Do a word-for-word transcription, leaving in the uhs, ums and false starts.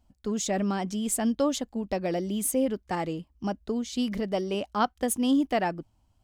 ಮತ್ತು ಶರ್ಮಾಜಿ ಸಂತೋಷಕೂಟಗಳಲ್ಲಿ ಸೇರುತ್ತಾರೆ ಮತ್ತು ಶೀಘ್ರದಲ್ಲೇ ಆಪ್ತಸ್ನೇಹಿತರಾಗುತ್ತಾರೆ.